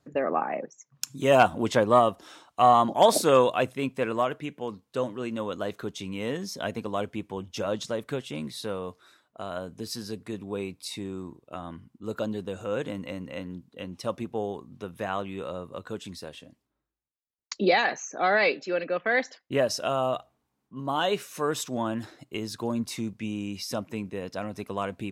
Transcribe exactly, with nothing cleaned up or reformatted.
of their lives. Yeah, which I love. Um, also, I think that a lot of people don't really know what life coaching is. I think a lot of people judge life coaching. So uh, this is a good way to um, look under the hood and, and, and, and tell people the value of a coaching session. Yes. All right. Do you want to go first? Yes. Uh, my first one is going to be something that I don't think a lot of people